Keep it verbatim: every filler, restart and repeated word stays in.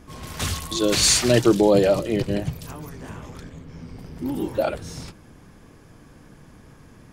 There's a sniper boy out here. Ooh, got him.